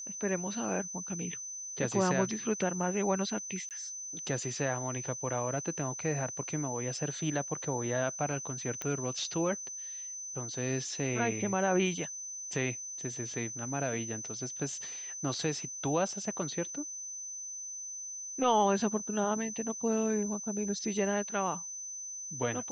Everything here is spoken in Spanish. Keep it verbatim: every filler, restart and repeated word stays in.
Esperemos a ver, Juan Camilo, Que que así podamos sea, disfrutar más de buenos artistas. que así sea, Mónica. Por ahora te tengo que dejar porque me voy a hacer fila porque voy a para el concierto de Rod Stewart. Entonces, Ay, qué eh, maravilla. sí, sí, sí, sí, una maravilla. Entonces, pues, no sé si tú vas a ese concierto. No, desafortunadamente no puedo ir, Juan Camilo, estoy llena de trabajo. No Bueno.